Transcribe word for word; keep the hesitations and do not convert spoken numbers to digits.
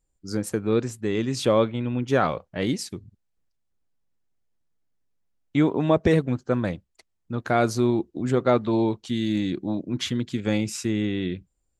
Os vencedores deles joguem no Mundial. É isso? E u- uma pergunta também. No caso, o jogador que, o- um time que vence.